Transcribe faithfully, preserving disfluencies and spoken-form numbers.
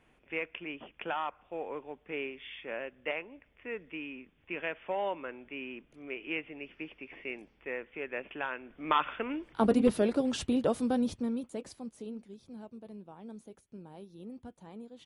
wirklich klar proeuropäisch äh, denkt, die die Reformen, die mir irrsinnig wichtig sind, äh, für das Land machen. Aber die Bevölkerung spielt offenbar nicht mehr mit. Sechs von zehn Griechen haben bei den Wahlen am sechsten Mai jenen Parteien ihre